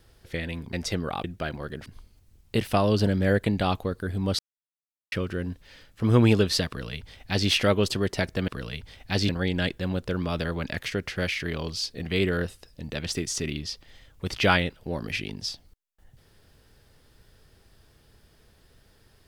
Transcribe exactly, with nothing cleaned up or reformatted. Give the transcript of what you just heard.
Fanning and Tim Robbins by Morgan. It follows an American dock worker who must children from whom he lives separately, as he struggles to protect them separately, as he can reunite them with their mother when extraterrestrials invade Earth and devastate cities with giant war machines.